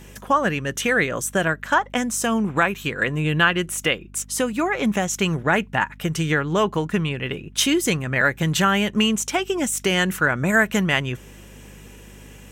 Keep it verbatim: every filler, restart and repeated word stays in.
Quality materials that are cut and sewn right here in the United States. So you're investing right back into your local community. Choosing American Giant means taking a stand for American manufacturing.